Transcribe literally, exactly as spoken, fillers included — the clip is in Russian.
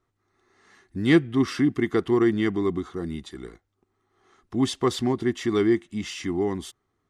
Нет души, при которой не было бы хранителя. Пусть посмотрит человек, из чего он